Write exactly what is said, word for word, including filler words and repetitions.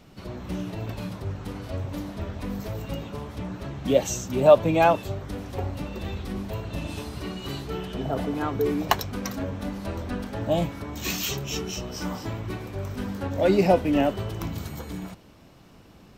Yes, you helping out? You helping out, baby? Hey? Are you helping out?